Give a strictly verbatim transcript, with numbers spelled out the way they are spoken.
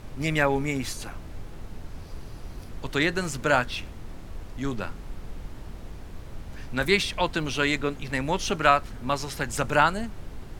nie miało miejsca. Oto jeden z braci, Juda, na wieść o tym, że jego, ich najmłodszy brat ma zostać zabrany